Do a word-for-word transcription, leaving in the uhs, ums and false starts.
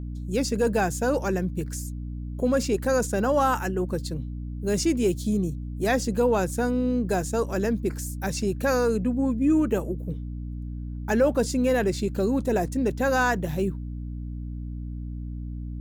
ya shiga gasar Olympics, kuma shekararsa nawa a lokacin? Rashid Yakini ya shiga wasan gasar Olympics a shekarar dubu biyu da uku. A lokacin yana da shekaru talatin da tara da haihuwa.